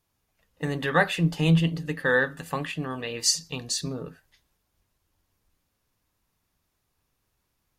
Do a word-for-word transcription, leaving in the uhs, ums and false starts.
In the direction tangent to the curve, the function remains smooth.